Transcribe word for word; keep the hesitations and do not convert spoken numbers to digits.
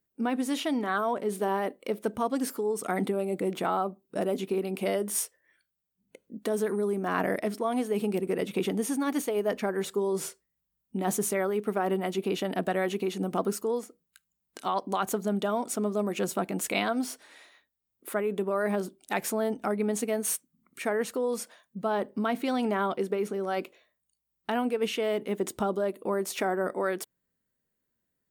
My position now is that if the public schools aren't doing a good job at educating kids, does it really matter? As long as they can get a good education. This is not to say that charter schools necessarily provide an education, a better education than public schools. All, lots of them don't. Some of them are just fucking scams. Freddie DeBoer has excellent arguments against charter schools, but my feeling now is basically like, I don't give a shit if it's public or it's charter or it's